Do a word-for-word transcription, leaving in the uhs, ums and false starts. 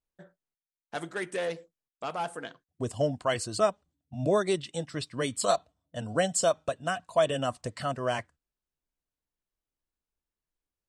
Have a great day. Bye-bye for now. With home prices up, mortgage interest rates up, and rents up, but not quite enough to counteract